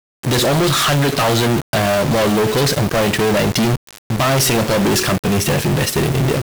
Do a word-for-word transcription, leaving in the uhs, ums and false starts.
there's almost one hundred thousand uh, more locals employed in twenty nineteen by Singapore-based companies that have invested in India.